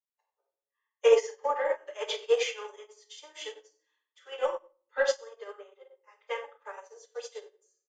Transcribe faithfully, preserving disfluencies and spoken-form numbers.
A supporter of educational institutions, Tweedle personally donated academic prizes for students.